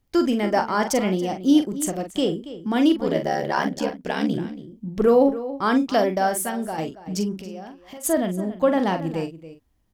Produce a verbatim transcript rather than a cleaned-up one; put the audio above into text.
ಹತ್ತು ದಿನದ ಆಚರಣೆಯ ಈ ಉತ್ಸವಕ್ಕೆ ಮಣಿಪುರದ ರಾಜ್ಯ ಪ್ರಾಣಿ ಬ್ರೋ ಆಂಟ್ಲರ್ಡ ಸಂಗಾಯ್ ಜಿಂಕೆಯ ಹೆಸರನ್ನು ಕೊಡಲಾಗಿದೆ.